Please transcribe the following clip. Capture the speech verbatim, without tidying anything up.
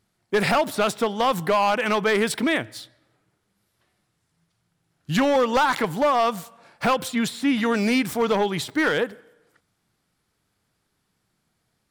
It helps us to love God and obey his commands. Your lack of love helps you see your need for the Holy Spirit.